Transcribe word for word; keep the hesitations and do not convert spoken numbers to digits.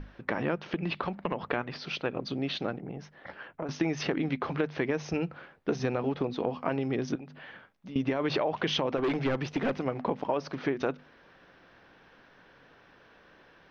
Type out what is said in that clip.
Geiert, finde ich, kommt man auch gar nicht so schnell an so Nischen-Animes. Aber das Ding ist, ich habe irgendwie komplett vergessen, dass ja Naruto und so auch Anime sind. Die, die habe ich auch geschaut, aber irgendwie habe ich die gerade in meinem Kopf rausgefiltert.